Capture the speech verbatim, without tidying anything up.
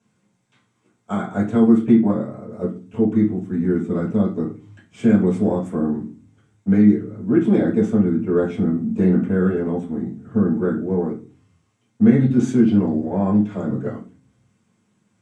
I, I tell this people, I, I've told people for years that I thought the Chambliss law firm, maybe originally I guess under the direction of Dana Perry and ultimately her and Greg Willett, made a decision a long time ago